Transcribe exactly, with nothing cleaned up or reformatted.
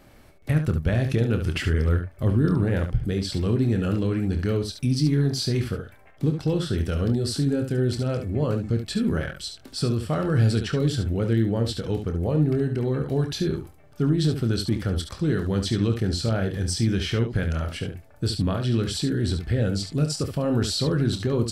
At the back end of the trailer, a rear ramp makes loading and unloading the goats easier and safer. Look closely though and you'll see that there is not one but two ramps, so the farmer has a choice of whether he wants to open one rear door or two. The reason for this becomes clear once you look inside and see the show pen option. This modular series of pens lets the farmer sort his goats